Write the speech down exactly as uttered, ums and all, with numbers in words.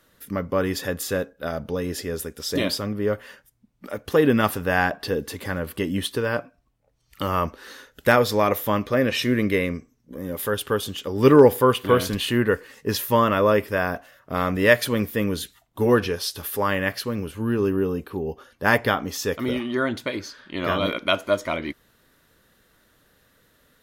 my buddy's headset, uh, Blaze. He has like the Samsung yeah. V R. I played enough of that to, to kind of get used to that. Um, but that was a lot of fun. Playing a shooting game, you know, first person, a literal first person yeah. shooter is fun. I like that. Um, the X-Wing thing was gorgeous. To fly an X-Wing was really, really cool. That got me sick. I mean, though. You're in space, you know, that, that's, that's gotta be.